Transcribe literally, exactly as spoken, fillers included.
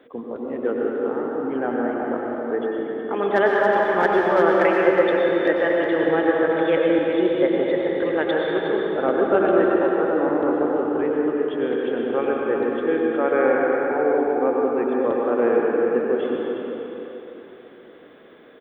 Compagnia de adăugare, mi le-am înaintat. Am înțeles că aproximativ trei mii de procesuri preternice urmează să fie închise. De ce se întâmplă acest lucru? Avem în exploatare la anul aceasta treisprezece centrale termice care au o durată de exploatare depășită.